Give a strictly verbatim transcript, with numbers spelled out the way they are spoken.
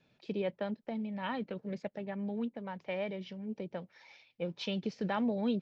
queria tanto terminar, então eu comecei a pegar muita matéria junta, então eu tinha que estudar muito.